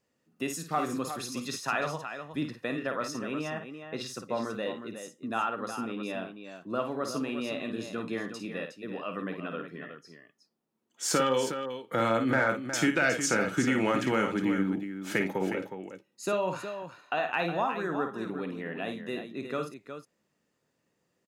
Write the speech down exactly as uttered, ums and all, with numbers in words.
This is probably the most prestigious title being defended at WrestleMania. It's just a bummer that it's not a WrestleMania level WrestleMania, and there's no guarantee that it will ever make another appearance. So, uh, Matt, to that said, who do you want to win? Who do you think will win? So, I, I want Rhea Ripley to win here, and I, it, it goes.